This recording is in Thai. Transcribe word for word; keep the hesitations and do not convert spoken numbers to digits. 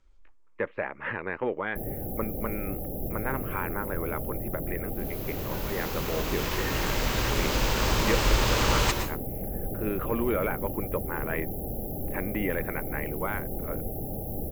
เจ็บแสบมากนะเขาบอกว่ามันมันมันน่ารำคาญมากเลยเวลาคนที่แบบเรียนหนังสือเก่งๆเนาะพยายามจะโม้เกี่ยวกับเยอะมากนะครับคือเขารู้แล้วแหละว่าคุณจบมหาลัยชั้นดีอะไรขนาดไหนหรือว่า